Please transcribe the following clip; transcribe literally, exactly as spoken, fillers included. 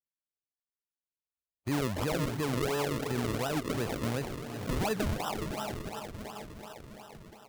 He will judge the world in righteousness by the